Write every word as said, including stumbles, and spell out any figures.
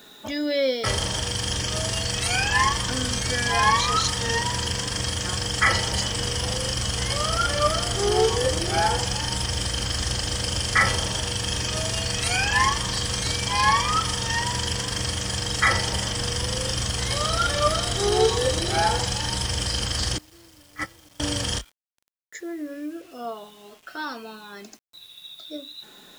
Do it. Oh, come on.